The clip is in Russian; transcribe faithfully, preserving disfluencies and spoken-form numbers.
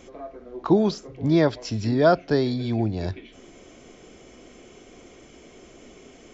курс нефти девятое июня